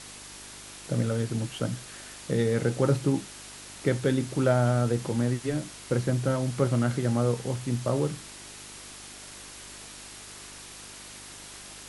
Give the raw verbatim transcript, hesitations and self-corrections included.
También la vi hace muchos años. Eh, ¿recuerdas tú qué película de comedia presenta un personaje llamado Austin Powers?